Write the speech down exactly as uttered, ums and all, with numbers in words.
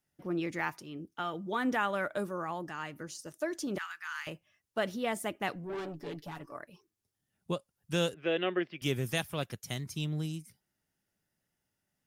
when you're drafting a one dollar overall guy versus a thirteen dollar guy, but he has like that one good category. Well, the, the numbers you give, is that for like a ten team league?